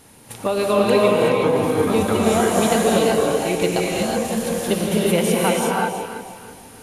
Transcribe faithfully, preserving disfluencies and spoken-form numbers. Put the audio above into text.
我がこの時も言っても見たくないなって言ってた。でも徹夜しはる。